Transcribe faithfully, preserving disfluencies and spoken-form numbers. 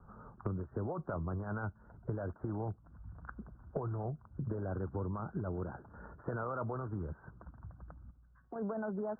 donde se vota mañana el archivo o no de la reforma laboral. Senadora, buenos días. Muy buenos días,